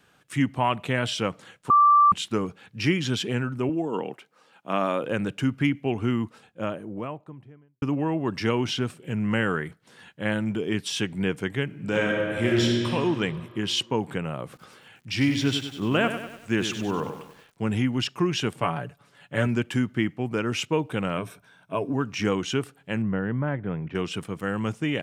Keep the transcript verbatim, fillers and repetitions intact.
few podcasts, uh, for instance, the Jesus entered the world. Uh, and the two people who uh, welcomed him into the world were Joseph and Mary. And it's significant that his clothing is spoken of. Jesus left this world when he was crucified. And the two people that are spoken of uh, were Joseph and Mary Magdalene, Joseph of Arimathea.